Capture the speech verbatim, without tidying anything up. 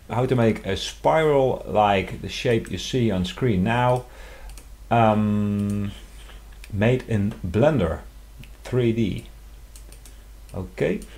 how to make a spiral like the shape you see on screen now, um, made in Blender three D. Okay,